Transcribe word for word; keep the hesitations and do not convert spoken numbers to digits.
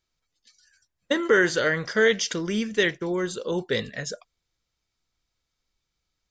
Members are encouraged to leave their doors open as